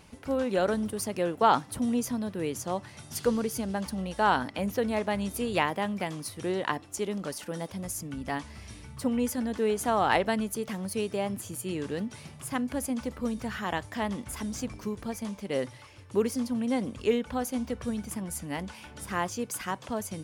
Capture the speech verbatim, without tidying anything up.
폴 여론조사 결과 총리 선호도에서 스콧 모리슨 연방 총리가 앤소니 알바니지 야당 당수를 앞지른 것으로 나타났습니다. 총리 선호도에서 알바니지 당수에 대한 지지율은 삼 퍼센트포인트 하락한 삼십구 퍼센트를, 모리슨 총리는 일 퍼센트포인트 상승한 사십사 퍼센트